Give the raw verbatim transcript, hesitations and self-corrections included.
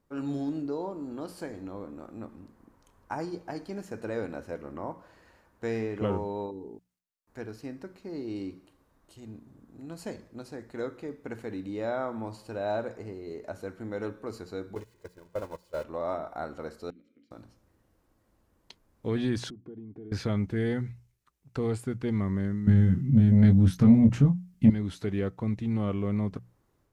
el mundo, no sé, no, no, no. Hay, hay quienes se atreven a hacerlo, ¿no? Claro. Pero, pero siento que, que, no sé, no sé, creo que preferiría mostrar, eh, hacer primero el proceso de purificación para mostrarlo a- al resto de las personas. Oye, súper interesante todo este tema. Me, me, me, me gusta mucho y me gustaría continuarlo en otra